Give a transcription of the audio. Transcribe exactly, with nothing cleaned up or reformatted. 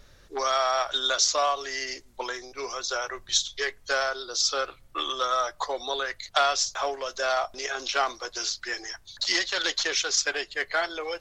و لە ساڵی بڵین دوو هەزار و بیست و یەکدا لەسەر لە کۆمەڵێک ئاست هەوڵەدا نی ئەنجام بەدەست بێنێ. یەکێک لە کێشە سەرەکیەکان لەوە